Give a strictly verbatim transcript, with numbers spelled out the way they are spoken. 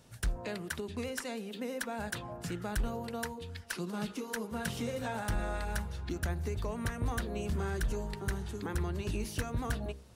ẹrù tó gbé sẹ́yìn Maybach tí bá náwó náwó ṣó máa jó máa ṣe là. You can take all my money, máa jó, my money is your money.